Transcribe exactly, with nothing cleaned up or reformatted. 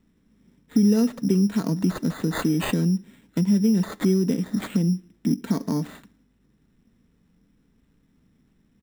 He loved being part of this association and having a skill that he can be proud of.